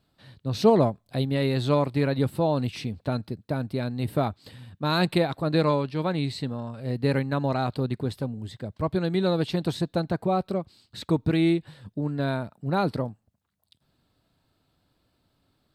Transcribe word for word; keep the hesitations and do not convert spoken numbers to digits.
non solo ai miei esordi radiofonici tanti, tanti anni fa, ma anche a quando ero giovanissimo ed ero innamorato di questa musica. Proprio nel millenovecentosettantaquattro scoprì un, un altro